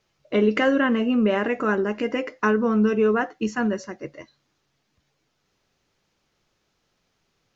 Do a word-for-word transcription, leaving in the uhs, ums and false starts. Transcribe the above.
Elikaduran egin beharreko aldaketek albo-ondorio bat izan dezakete.